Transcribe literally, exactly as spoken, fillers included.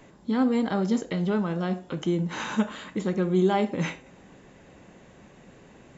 ya man I will just enjoy my life again it's like a relive eh